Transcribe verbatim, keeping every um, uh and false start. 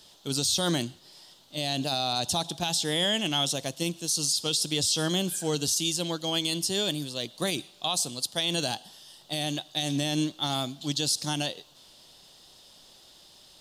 It was a sermon. And uh, I talked to Pastor Aaron, and I was like, I think this is supposed to be a sermon for the season we're going into. And he was like, great, awesome, let's pray into that. And and then um, we just kind of